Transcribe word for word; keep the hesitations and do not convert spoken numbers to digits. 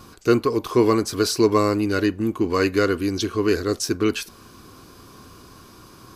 Tento odchovanec veslování na rybníku Vajgar v Jindřichově Hradci byl čtyři